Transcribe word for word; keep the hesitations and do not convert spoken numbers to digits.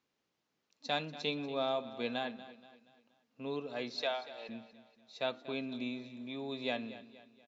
Chan Chenghua Bernard, Noor Aisha and Shaquin Liu Yan.